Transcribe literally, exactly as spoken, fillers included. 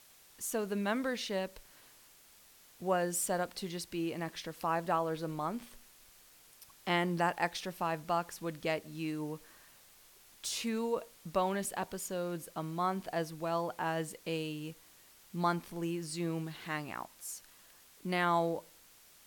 so the membership was set up to just be an extra five dollars a month. And that extra five bucks would get you two bonus episodes a month, as well as a monthly Zoom Hangouts. Now,